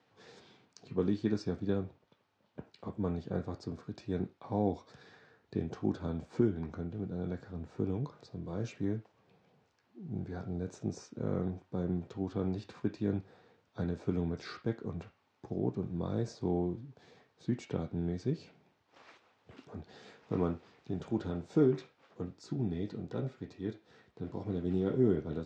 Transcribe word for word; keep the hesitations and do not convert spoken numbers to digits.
Ich überlege jedes Jahr wieder, ob man nicht einfach zum Frittieren auch den Truthahn füllen könnte mit einer leckeren Füllung. Zum Beispiel, wir hatten letztens äh, beim Truthahn nicht frittieren eine Füllung mit Speck und Brot und Mais, so südstaatenmäßig. Und wenn man den Truthahn füllt und zunäht und dann frittiert, dann braucht man ja weniger Öl, weil das